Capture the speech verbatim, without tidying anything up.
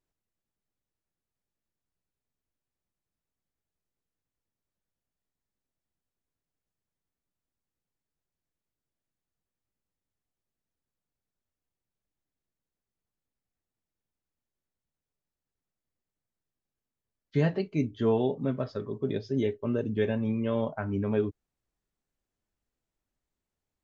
Fíjate que yo me pasó algo curioso y es cuando yo era niño, a mí no me